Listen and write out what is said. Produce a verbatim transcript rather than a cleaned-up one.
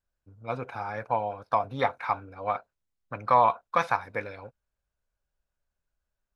แล้วสุดท้ายพอตอนที่อยากทำแล้วอะมันก็ก็สายไปแล้ว